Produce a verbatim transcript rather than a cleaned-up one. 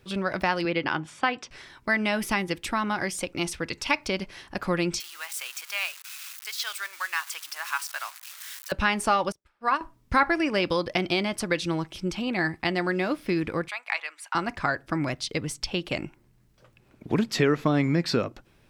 Children were evaluated on site, where no signs of trauma or sickness were detected, according to U S A Today. The children were not taken to the hospital. The pine sol was pro- properly labeled and in its original container, and there were no food or drink items on the cart from which it was taken. What a terrifying mix-up.